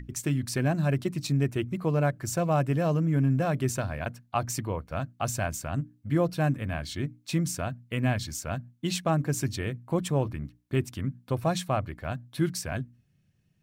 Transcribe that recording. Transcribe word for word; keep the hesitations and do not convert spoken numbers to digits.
Endekste yükselen hareket içinde teknik olarak kısa vadeli alım yönünde AgeSA Hayat, Aksigorta, Aselsan, Biotrend Enerji, Çimsa, Enerjisa, İş Bankası C, Koç Holding, Petkim, Tofaş Fabrika, Türksel,